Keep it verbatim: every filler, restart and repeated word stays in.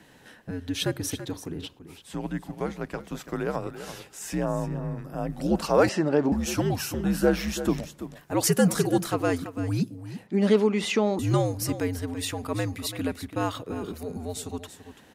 de chaque secteur collège. Ce redécoupage de la carte scolaire, c'est un, un gros travail, c'est une révolution ou ce sont des ajustements? Alors c'est un très gros travail, oui. Une révolution? Non, c'est pas une révolution quand même, puisque la plupart euh, vont, vont se retrouver.